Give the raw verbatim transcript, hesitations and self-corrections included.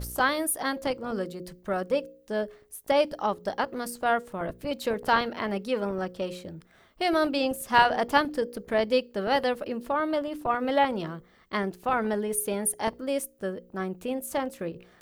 science and technology to predict the state of the atmosphere for a future time and a given location. Human beings have attempted to predict the weather informally for millennia, and formally since at least the nineteenth century.